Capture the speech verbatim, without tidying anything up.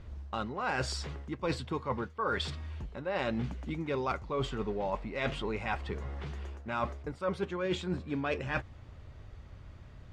unless you place the tool cupboard first, and then you can get a lot closer to the wall if you absolutely have to. Now, in some situations, you might have